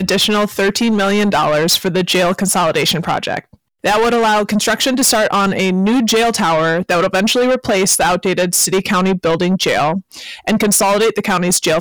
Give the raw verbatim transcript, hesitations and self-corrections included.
additional thirteen million dollars for the jail consolidation project. That would allow construction to start on a new jail tower that would eventually replace the outdated city-county building jail and consolidate the county's jail